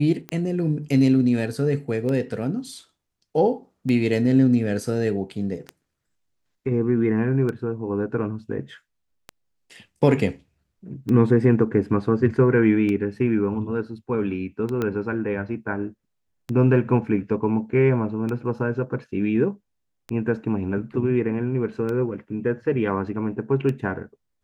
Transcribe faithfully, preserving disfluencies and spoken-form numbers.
¿Vivir en el, un- en el universo de Juego de Tronos o vivir en el universo de The Walking Dead? Eh, vivir en el universo de Juego de Tronos, de hecho. ¿Por qué? No sé, siento que es más fácil sobrevivir si vivo en uno de esos pueblitos o de esas aldeas y tal, donde el conflicto como que más o menos pasa desapercibido. Mientras que imagínate tú vivir en el universo de The Walking Dead sería básicamente pues luchar